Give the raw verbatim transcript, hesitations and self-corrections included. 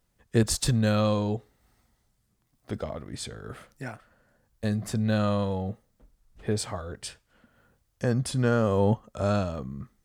It's to know the God we serve. Yeah. And to know his heart. And to know um,